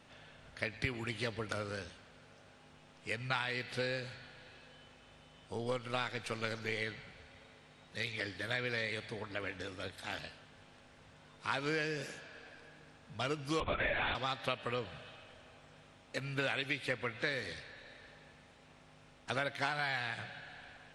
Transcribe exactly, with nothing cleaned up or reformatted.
கட்டி முடிக்கப்பட்டது. என்ன ஆயிற்று? ஒவ்வொன்றாக சொல்லுகின்றேன், நீங்கள் நினைவிலே ஏற்றுக்கொள்ள வேண்டியதற்காக. அது மருத்துவமனையாக மாற்றப்படும் என்று அறிவிக்கப்பட்டு அதற்கான